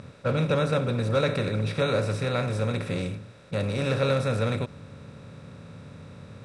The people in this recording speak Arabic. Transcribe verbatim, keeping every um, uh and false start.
طب انت مثلا بالنسبه لك المشكله الاساسيه اللي عند الزمالك في ايه؟ يعني ايه اللي خلى مثلا الزمالك